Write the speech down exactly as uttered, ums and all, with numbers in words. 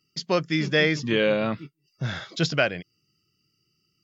Facebook these days. Yeah. Just about any.